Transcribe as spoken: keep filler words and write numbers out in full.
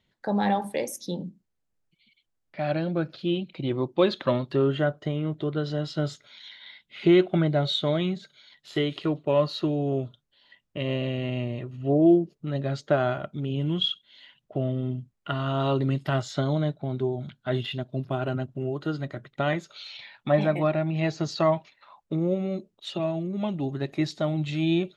camarão fresquinho. Caramba, que incrível. Pois pronto, eu já tenho todas essas recomendações. Sei que eu posso, eh, vou, né, gastar menos com a alimentação, né, quando a gente, né, compara, né, com outras, né, capitais. Mas É. agora me resta só um só uma dúvida, a questão de